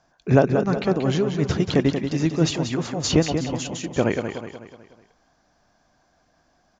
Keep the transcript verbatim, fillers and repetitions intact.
La donne un cadre géométrique à l'étude des équations différéentielles en dimension supérieure.